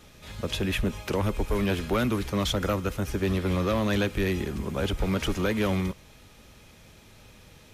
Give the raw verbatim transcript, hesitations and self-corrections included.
Zaczęliśmy trochę popełniać błędów i to nasza gra w defensywie nie wyglądała najlepiej, bodajże po meczu z Legią.